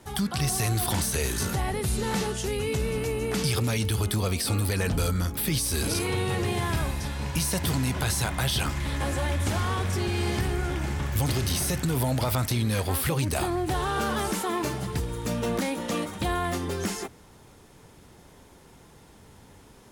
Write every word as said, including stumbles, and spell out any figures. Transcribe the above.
Toutes les scènes françaises. Irma est de retour avec son nouvel album Faces. Et sa tournée passe à Agen. Vendredi sept novembre à vingt et une heures au Florida.